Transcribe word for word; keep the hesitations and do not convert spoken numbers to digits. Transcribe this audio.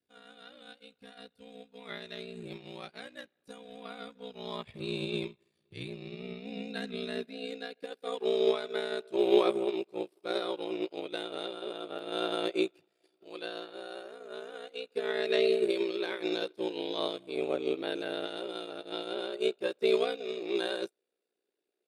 أتوب عليهم وأنا التواب الرحيم إن الذين كفروا وماتوا وهم كفار أولئك أولئك عليهم لعنة الله والملائكة والناس